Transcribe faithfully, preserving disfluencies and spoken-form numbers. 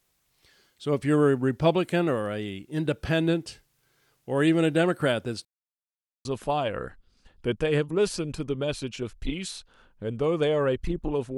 So if you're a Republican or a independent or even a Democrat that's a fire, that they have listened to the message of peace, and though they are a people of